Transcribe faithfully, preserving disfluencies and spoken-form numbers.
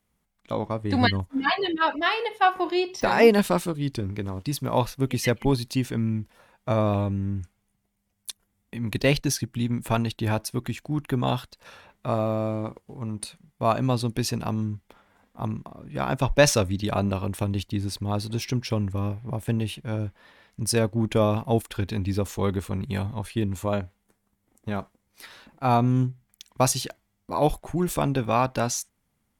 Laura Du meinst Wegener. meine, Ma- meine Favoritin? Deine Favoritin, genau. Die ist mir auch wirklich sehr positiv im, ähm, im Gedächtnis geblieben, fand ich. Die hat es wirklich gut gemacht äh, und war immer so ein bisschen am, am, ja, einfach besser wie die anderen, fand ich dieses Mal. Also das stimmt schon, war, war finde ich, äh, ein sehr guter Auftritt in dieser Folge von ihr, auf jeden Fall. Ja. Ähm, was ich auch cool fand, war, dass